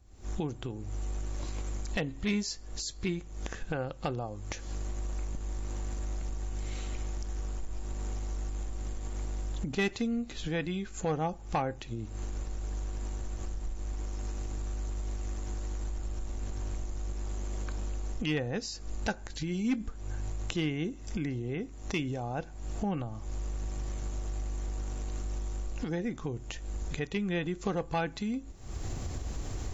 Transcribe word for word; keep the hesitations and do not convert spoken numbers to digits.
Urdu, and please speak uh, aloud. Getting ready for a party. Yes, तकरीब के लिए तैयार होना. Very good. Getting ready for a party.